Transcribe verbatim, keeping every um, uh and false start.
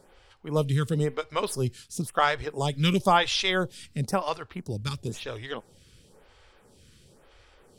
We love to hear from you, but mostly subscribe, hit like, notify, share, and tell other people about this show. You're going to